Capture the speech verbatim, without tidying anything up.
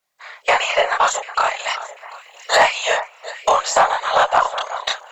ja niiden asukkaille lähiö on sanana latautunut.